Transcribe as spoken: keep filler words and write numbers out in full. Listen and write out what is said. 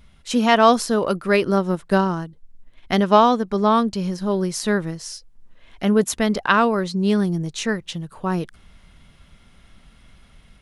She had also a great love of God, and of all that belonged to his holy service, and would spend hours kneeling in the church in a quiet